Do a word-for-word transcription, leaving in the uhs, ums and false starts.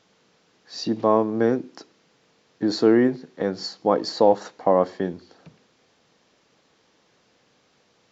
Sebamed Eucerin and White Soft Paraffin